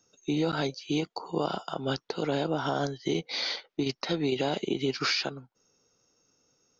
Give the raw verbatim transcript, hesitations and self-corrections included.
iyo hagiye kuba amatora y'abahanzi bitabira iri rushanwa